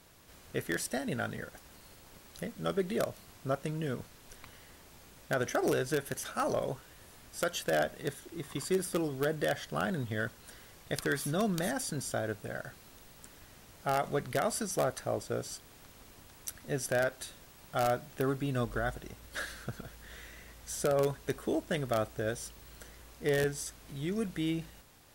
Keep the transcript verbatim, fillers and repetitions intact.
if you're standing on the Earth. Okay, no big deal, nothing new. Now the trouble is if it's hollow, such that if, if you see this little red dashed line in here, if there's no mass inside of there, uh, what Gauss's law tells us is that uh, there would be no gravity. So the cool thing about this is you would be